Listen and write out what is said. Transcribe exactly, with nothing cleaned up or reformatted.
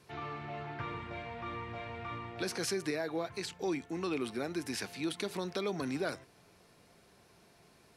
La escasez de agua es hoy uno de los grandes desafíos que afronta la humanidad.